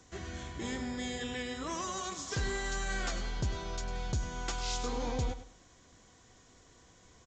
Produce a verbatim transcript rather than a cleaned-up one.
И миллион